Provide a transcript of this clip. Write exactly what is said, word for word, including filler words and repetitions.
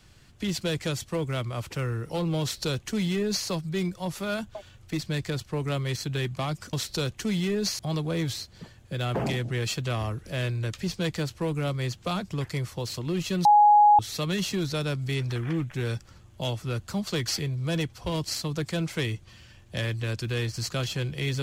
Peacemakers program. After almost uh, two years of being off air, Peacemakers program is today back. Almost uh, two years on the waves, and I'm Gabriel Shadar. And uh, Peacemakers program is back, looking for solutions to some issues that have been the root uh, of the conflicts in many parts of the country. And uh, today's discussion is